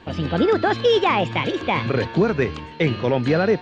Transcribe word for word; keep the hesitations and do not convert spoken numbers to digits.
Cinco minutos y ya está lista. Recuerde, en Colombia la arepa